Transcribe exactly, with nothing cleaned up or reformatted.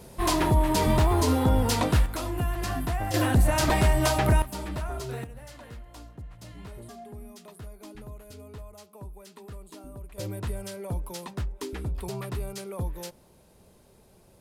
Me tiene loco, tú me tienes loco.